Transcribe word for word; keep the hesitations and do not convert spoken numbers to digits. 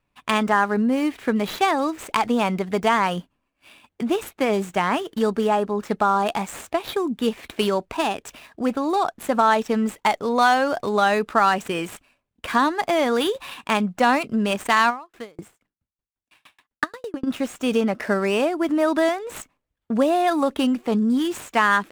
and are removed from the shelves at the end of the day. This Thursday, you'll be able to buy a special gift for your pet with lots of items at low, low prices. Come early and don't miss our offers. Are you interested in a career with Millburns? We're looking for new staff